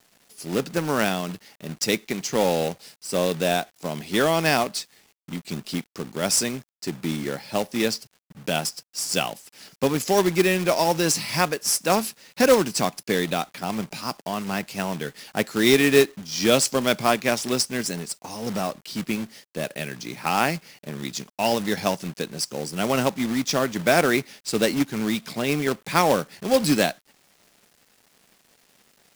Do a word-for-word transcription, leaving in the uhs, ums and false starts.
flip them around, and take control so that from here on out, you can keep progressing to be your healthiest, best self. But before we get into all this habit stuff, head over to talk to perry dot com and pop on my calendar. I created it just for my podcast listeners, and it's all about keeping that energy high and reaching all of your health and fitness goals. And I want to help you recharge your battery so that you can reclaim your power. And we'll do that